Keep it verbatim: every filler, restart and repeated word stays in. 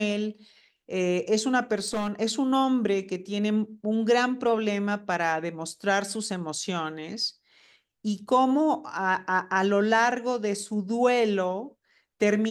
él. Eh, es una persona, es un hombre que tiene un gran problema para demostrar sus emociones y cómo a, a, a lo largo de su duelo termina